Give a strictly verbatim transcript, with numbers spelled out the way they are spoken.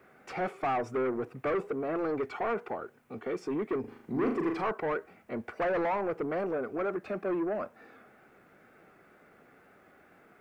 T E F files there with both the mandolin guitar part. Okay, so you can mute the guitar part and play along with the mandolin at whatever tempo you want.